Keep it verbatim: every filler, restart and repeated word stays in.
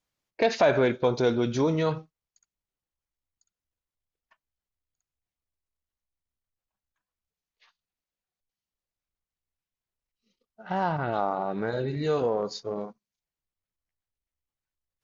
Che fai per il ponte del due giugno? Ah, meraviglioso.